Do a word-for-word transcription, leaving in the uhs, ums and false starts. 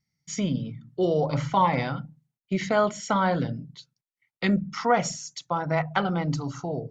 sea or a fire, he felt silent, impressed by their elemental force.